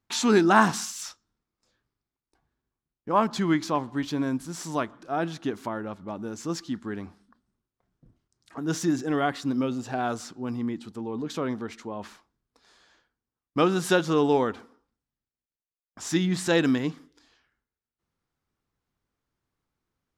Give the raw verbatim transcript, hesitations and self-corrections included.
actually lasts. You know, I'm two weeks off of preaching, and this is like, I just get fired up about this. Let's keep reading. And this is interaction that Moses has when he meets with the Lord. Look starting in verse twelve. Moses said to the Lord, "See, you say to me,